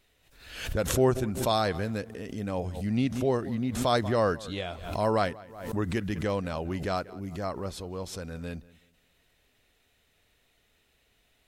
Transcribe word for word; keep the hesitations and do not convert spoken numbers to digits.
That fourth and five, and the, you know, you need four, you need five yards. Yeah. All right, we're good to go now. We got we got Russell Wilson, and then